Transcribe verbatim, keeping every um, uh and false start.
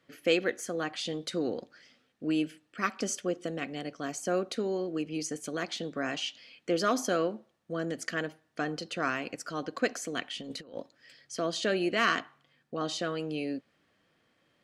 favorite selection tool. We've practiced with the magnetic lasso tool. We've used the selection brush. There's also one that's kind of fun to try. It's called the quick selection tool. So I'll show you that while showing you